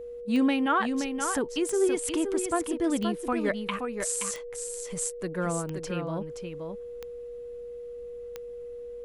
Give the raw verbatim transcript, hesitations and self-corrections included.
You may not, you may not so easily so escape easily responsibility, escape responsibility for your acts, for your acts, hissed the girl, hissed on, the the girl on the table.